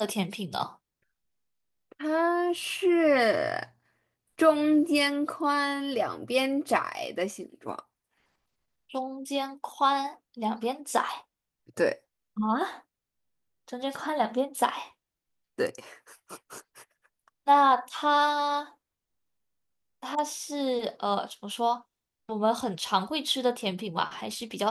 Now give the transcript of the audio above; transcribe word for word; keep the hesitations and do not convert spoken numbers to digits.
的甜品呢？它是中间宽，两边窄的形状。中间宽，两边窄对啊？中间宽，两边窄。对，那它它是呃怎么说？我们很常会吃的甜品吗？还是比较